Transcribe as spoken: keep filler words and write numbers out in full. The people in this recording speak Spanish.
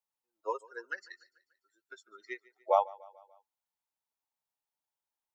en dos, tres meses. Entonces, pues uno dice, wow.